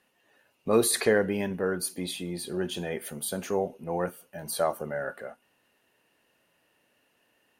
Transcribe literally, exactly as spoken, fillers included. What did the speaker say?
Most Caribbean bird species originate from Central, North, and South America.